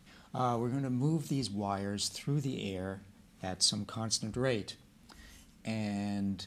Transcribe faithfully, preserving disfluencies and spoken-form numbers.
Uh, we're going to move these wires through the air at some constant rate. And